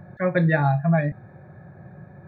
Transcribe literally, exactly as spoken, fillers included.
เก้ากันยาทำไม